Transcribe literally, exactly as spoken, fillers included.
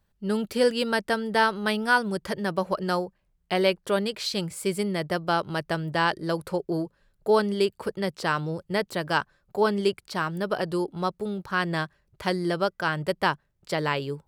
ꯅꯨꯡꯊꯤꯜꯒꯤ ꯃꯇꯝꯗ ꯃꯩꯉꯥꯜ ꯃꯨꯊꯠꯅꯕ ꯍꯣꯠꯅꯧ, ꯏꯂꯦꯛꯇ꯭ꯔꯣꯅꯤꯛꯁꯁꯤꯡ ꯁꯤꯖꯤꯟꯅꯗꯕ ꯃꯇꯝꯗ ꯂꯧꯊꯣꯛꯎ, ꯀꯣꯟ ꯂꯤꯛ ꯈꯨꯠꯅ ꯆꯥꯝꯃꯨ ꯅꯠꯇ꯭ꯔꯒ ꯀꯣꯟ ꯂꯤꯛ ꯆꯥꯝꯅꯕ ꯑꯗꯨ ꯃꯄꯨꯡ ꯐꯥꯅ ꯊꯜꯂꯕ ꯀꯥꯟꯗꯇ ꯆꯂꯥꯏꯌꯨ꯫